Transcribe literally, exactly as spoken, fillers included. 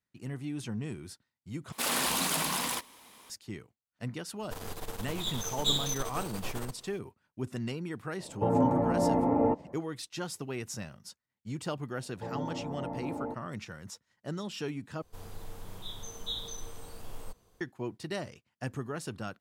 The interviews or news, you call Q. And guess what? Now you can call them on your auto insurance too with the Name Your Price tool from Progressive. It works just the way it sounds. You tell Progressive how much you want to pay for car insurance, and they'll show you cover your quote today at progressive dot com.